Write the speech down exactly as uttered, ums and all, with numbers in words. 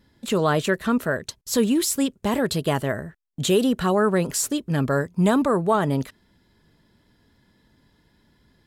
Visualize your comfort so you sleep better together. J D Power ranks Sleep Number number one in